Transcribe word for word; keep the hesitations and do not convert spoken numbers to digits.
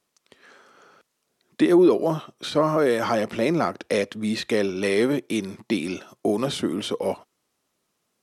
Derudover så øh, har jeg planlagt, at vi skal lave en del undersøgelser og